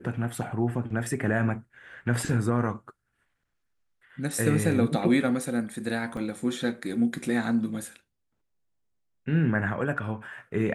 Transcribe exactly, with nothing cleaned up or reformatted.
نفس حروفك، نفس كلامك، نفس هزارك. نفس مثلا آه، لو ممكن. تعويرة مثلا في دراعك ولا في وشك ممكن تلاقيها عنده مثلا. امم ما انا هقول لك اهو. آه،